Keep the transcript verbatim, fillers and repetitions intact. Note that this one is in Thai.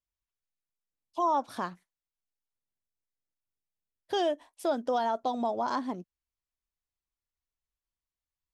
ชอบค่ะคือส่วนตัวเราตรงมองว่าอาหาร